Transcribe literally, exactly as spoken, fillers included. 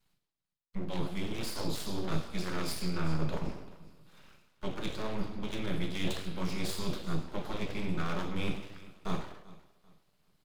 Boh vyniesol súd nad izraelským národom. Popri tom budeme vidieť Boží súd nad okolitými národmi a